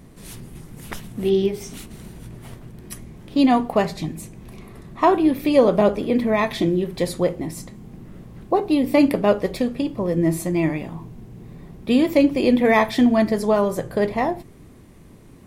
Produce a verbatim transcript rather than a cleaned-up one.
these keynote questions. How do you feel about the interaction you've just witnessed? What do you think about the two people in this scenario? Do you think the interaction went as well as it could have?